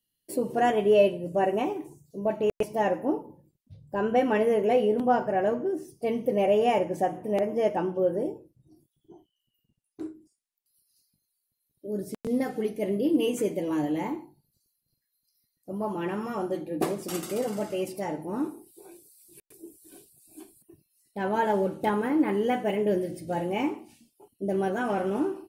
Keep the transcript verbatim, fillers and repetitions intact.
சூப்பராக ரெடி ஆகிடுது பாருங்கள். ரொம்ப டேஸ்ட்டாக இருக்கும். கம்பே மனிதர்களை இரும்பாக்குற அளவுக்கு ஸ்ட்ரென்த்து நிறையா இருக்குது. சத்து நிறைஞ்ச கம்பு அது. ஒரு சின்ன குழிக்கரண்டி நெய் சேர்த்துடலாம். அதில் ரொம்ப மணமாக வந்துட்டுருக்கு. ஸ்வீட்டு ரொம்ப டேஸ்ட்டாக இருக்கும். தவாவில் ஒட்டாமல் நல்லா பிரண்டு வந்துடுச்சு பாருங்கள். இந்த மாதிரி தான் வரணும்.